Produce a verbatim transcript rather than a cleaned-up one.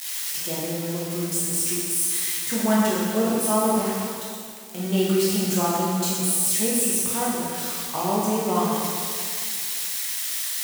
Gathering little groups in the streets to wonder what it was all about. And neighbors came dropping into Missus Tracy's parlor all day long.